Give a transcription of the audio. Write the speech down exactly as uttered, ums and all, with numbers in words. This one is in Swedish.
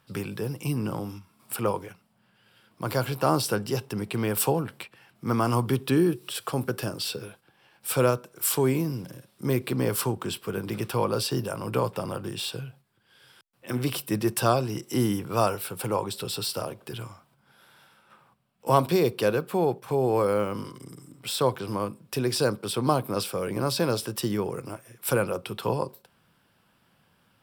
bilden inom förlagen. Man kanske inte anställt jättemycket mer folk, men man har bytt ut kompetenser för att få in mycket mer fokus på den digitala sidan och dataanalyser. En viktig detalj i varför förlaget står så starkt idag. Och han pekade på, på um, saker som har, till exempel så marknadsföringen de senaste tio åren förändrat totalt.